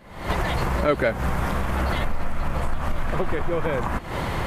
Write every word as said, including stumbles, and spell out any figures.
Okay. Okay, go ahead.